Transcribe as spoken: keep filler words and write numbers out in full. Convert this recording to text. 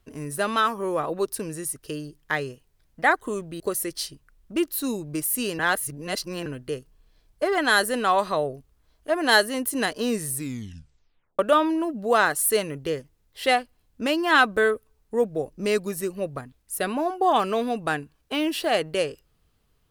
ndzɛmba ahorow a obotum dze sika yi ayɛ. Da kor bi Kosekyi bi tuu besii n'ase na hyɛɛ no dɛ, "Ebenadze na ɔhaw wo, ebenadze nti na inndzidzi?" Ɔdɔm no buaa see no dɛ, "Hwɛ, menya aber robɔ m'egudze ho ban. Sɛ mombɔɔ no ho ban nhwɛɛ dɛ